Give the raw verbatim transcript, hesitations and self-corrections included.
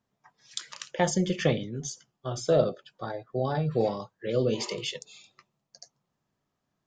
Passenger trains are served by Huaihua railway station.